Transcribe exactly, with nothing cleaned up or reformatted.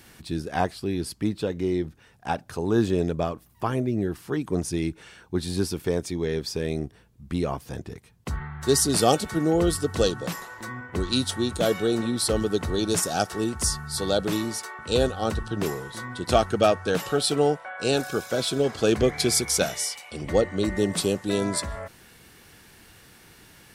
which is actually a speech I gave at Collision about finding your frequency, which is just a fancy way of saying be authentic. This is Entrepreneurs, the Playbook, where each week I bring you some of the greatest athletes, celebrities, and entrepreneurs to talk about their personal and professional playbook to success and what made them champions